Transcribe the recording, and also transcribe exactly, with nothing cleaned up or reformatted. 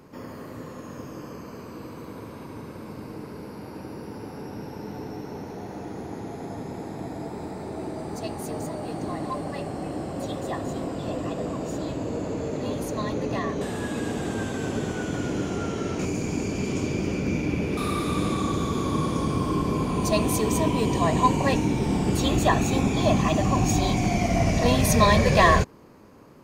請小心月台空隙，請小心月台的空隙。Please mind the gap.請小心月台空隙，請小心月台的空隙。Please mind the gap.